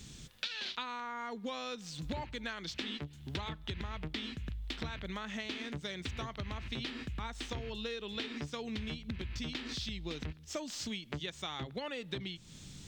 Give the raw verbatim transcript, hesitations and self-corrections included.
I was walking down the street, rocking my beat, clapping my hands and stomping my feet. I saw a little lady so neat and petite. She was so sweet, yes, I wanted to meet.